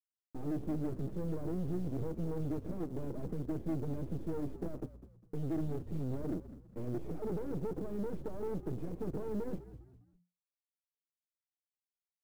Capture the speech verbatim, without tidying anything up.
Obviously, you're concerned about injuries. You hope no one gets hurt, but I think this is a necessary step in getting this team ready. And the Chicago Bears, they're playing their starters. The Jets are playing their